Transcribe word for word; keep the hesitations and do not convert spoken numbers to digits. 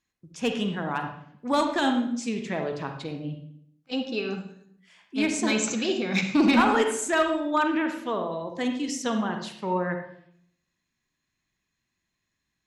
taking her on. Welcome to Trailer Talk, Jamie. Thank you. You're it's so nice to be here. Oh, it's so wonderful. Thank you so much for